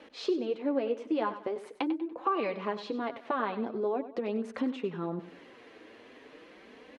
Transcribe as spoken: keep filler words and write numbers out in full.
she made her way to the office and inquired how she might find Lord Thring's country home.